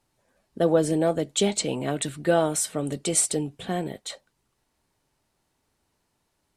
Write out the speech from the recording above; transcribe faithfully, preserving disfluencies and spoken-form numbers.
There was another jetting out of gas from the distant planet.